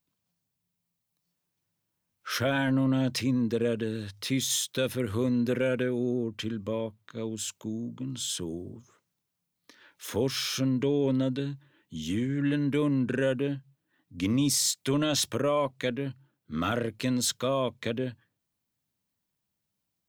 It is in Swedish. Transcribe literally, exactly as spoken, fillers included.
Stjärnorna tindrade, tysta för hundrade år tillbaka och skogen sov. Forsen dånade, hjulen dundrade, gnistorna sprakade, marken skakade.